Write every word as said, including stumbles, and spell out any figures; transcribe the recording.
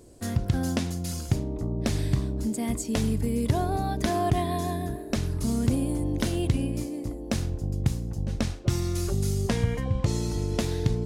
혼자 집으로 돌아오는 길은